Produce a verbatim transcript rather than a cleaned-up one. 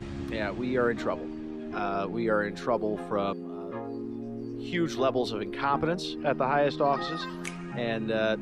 Yeah, we are in trouble. Uh, we are in trouble from uh, huge levels of incompetence at the highest offices, and uh,